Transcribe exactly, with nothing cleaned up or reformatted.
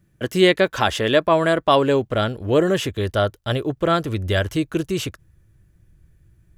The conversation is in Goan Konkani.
विद्यार्थी एका खाशेल्या पांवड्यार पावले उपरांत वर्ण शिकयतात आनी उपरांत विद्यार्थी कृती शिकतात.